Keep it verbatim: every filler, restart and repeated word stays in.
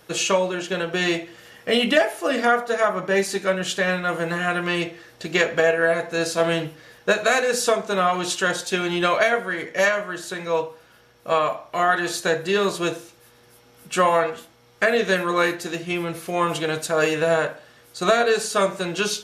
the shoulder is going to be. And you definitely have to have a basic understanding of anatomy to get better at this. I mean, that that is something I always stress too. And you know, every every single uh, artist that deals with drawing anything related to the human form is going to tell you that. So that is something. Just